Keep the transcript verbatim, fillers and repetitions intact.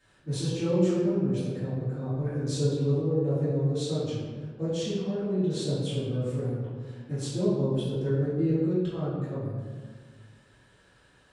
Missus Jones remembers the Copacabra and says little or nothing on the subject, but she heartily dissents from her friend, and still hopes that there may be a good time coming.